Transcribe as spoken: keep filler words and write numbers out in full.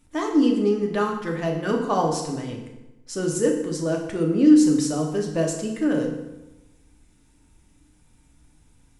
That evening the doctor had no calls to make, so Zip was left to amuse himself as best he could.